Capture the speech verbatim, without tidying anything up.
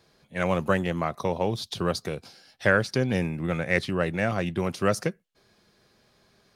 And I want to bring in my co-host, Tereska Hairston, and we're going to ask you right now, how you doing, Tereska?